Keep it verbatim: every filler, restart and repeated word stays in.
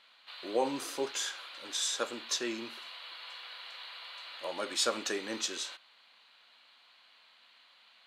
one foot and seventeen, or maybe seventeen inches.